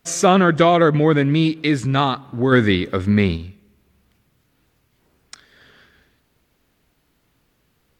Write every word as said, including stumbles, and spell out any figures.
son or daughter more than me is not worthy of me.